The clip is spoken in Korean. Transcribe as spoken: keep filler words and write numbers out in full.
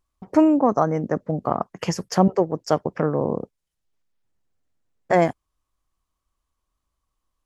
아픈 건 아닌데 뭔가 계속 잠도 못 자고 별로, 네,